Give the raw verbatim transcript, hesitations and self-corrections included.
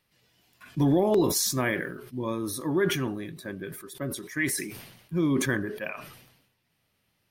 The role of Snyder was originally intended for Spencer Tracy, who turned it down.